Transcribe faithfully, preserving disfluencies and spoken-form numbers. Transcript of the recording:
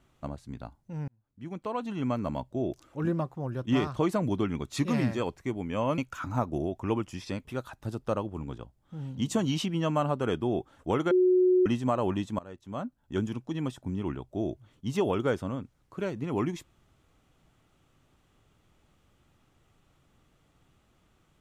남았습니다. 음. 미국은 떨어질 일만 남았고 올릴 만큼 올렸다. 예, 더 이상 못 올리는 거. 지금 예. 이제 어떻게 보면 강하고 글로벌 주식시장의 피가 같아졌다라고 보는 거죠. 음. 이천이십이 년만 하더라도 월가 올리지 마라 올리지 마라 했지만 연준은 끊임없이 금리를 올렸고 이제 월가에서는 그래 니네 올리고 싶